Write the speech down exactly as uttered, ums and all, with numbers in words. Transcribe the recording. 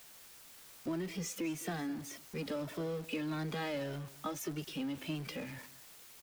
One of his three sons, Ridolfo Ghirlandaio, also became a painter.